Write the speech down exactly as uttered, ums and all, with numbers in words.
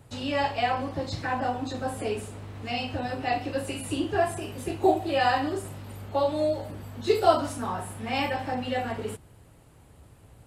dia é a luta de cada um de vocês, né? Então eu quero que vocês sintam esse, esse cumpleaños como de todos nós, né? Da família Madre